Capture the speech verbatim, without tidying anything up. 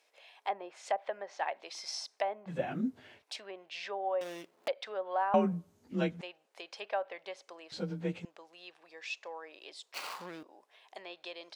and they set them aside. They suspend them to enjoy, to allow, like they, they take out their disbelief so that they can believe your story is true, and they get into